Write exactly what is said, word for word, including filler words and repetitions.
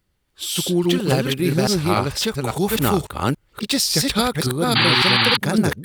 سکوٗلُک لایبریری منٛز ہاکھ چھےٚ خوفناک۔ یہ چھےٚ سٮ۪ٹھاہ غٲر منظم تہٕ گندٕ۔